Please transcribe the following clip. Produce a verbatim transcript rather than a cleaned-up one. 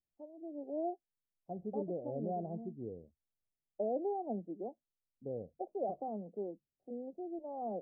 한식이고, 한식인데 애매한 한식이에요. 애매한 한식이요? 네. 혹시 약간 그 중식이나